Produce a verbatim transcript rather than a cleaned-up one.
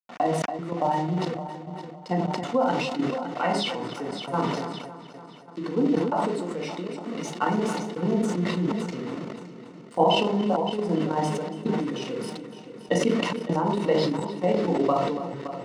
als einen globalen Temperaturanstieg und Eisschmelze insgesamt. Die Gründe dafür zu verstehen, ist eines der dringendsten Klimathemen. Forschungen dazu sind meist archivgestützt. Es gibt keine Landflächen- und Feldbeobachtungen